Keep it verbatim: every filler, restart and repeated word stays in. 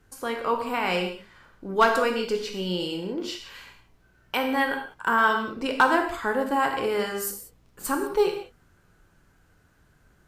It's like, okay, what do I need to change? And then um, the other part of that is something,